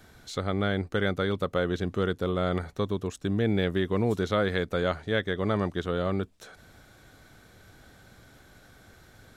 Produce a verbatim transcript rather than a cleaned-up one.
Sähän näin perjantai-iltapäivisin pyöritellään totutusti menneen viikon uutisaiheita ja jääkiekon M M-kisoja on nyt